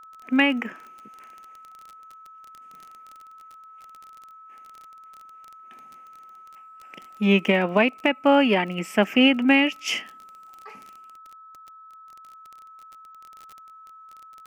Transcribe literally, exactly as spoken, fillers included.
Meg. ये गया white paper यानी सफ़ेद मिर्च।